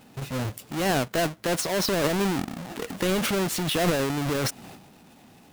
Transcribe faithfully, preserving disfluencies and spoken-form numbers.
Yeah, that that's also, I mean, they influence each other. I mean, there's